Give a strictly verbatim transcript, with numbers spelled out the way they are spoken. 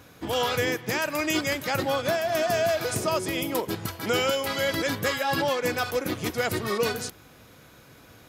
Amor eterno ninguém quer morrer sozinho. Não me tentei, a morena, porque tu é flor.